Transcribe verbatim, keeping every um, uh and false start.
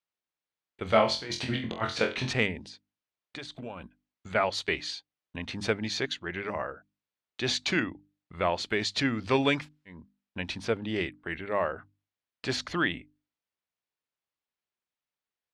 The Valspace D V D box set contains Disc one, Valspace, nineteen seventy-six, rated R. Disc two, Valspace two, The Length Thing, nineteen seventy-eight, rated R. Disc three,